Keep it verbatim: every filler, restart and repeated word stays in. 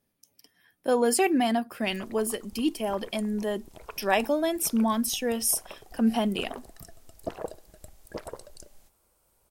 The lizard man of Krynn was detailed in the Dragonlance Monstrous Compendium.